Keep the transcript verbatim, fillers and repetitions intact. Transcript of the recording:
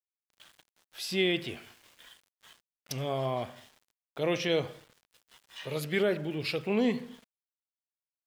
все эти. Короче, разбирать буду шатуны.